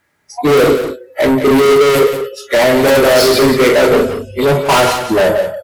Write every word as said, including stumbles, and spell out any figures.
scale and create a standardized data in a fast lab.